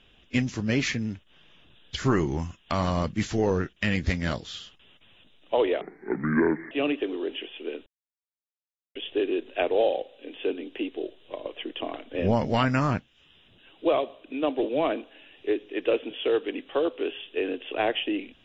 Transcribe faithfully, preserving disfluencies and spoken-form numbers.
information through uh, before anything else. Oh, yeah. I mean, that's the only thing we were interested in, interested in at all in sending people uh, through time. And, why, why not? Well, number one, it, it doesn't serve any purpose, and it's actually